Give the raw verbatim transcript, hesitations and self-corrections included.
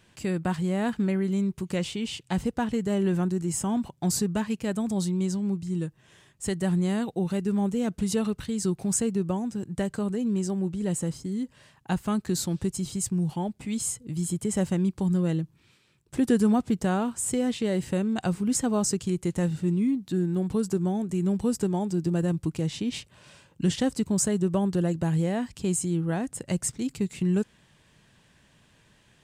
que Barrière, Marilyn Pukashich, a fait parler d'elle le vingt-deux décembre en se barricadant dans une maison mobile. Cette dernière aurait demandé à plusieurs reprises au conseil de bande d'accorder une maison mobile à sa fille afin que son petit-fils mourant puisse visiter sa famille pour Noël. Plus de deux mois plus tard, C H G A F M a voulu savoir ce qu'il était advenu de nombreuses demandes, des nombreuses demandes de Mme Pukashich. Le chef du conseil de bande de Lac-Barrière, Casey Rath, explique qu'une lot-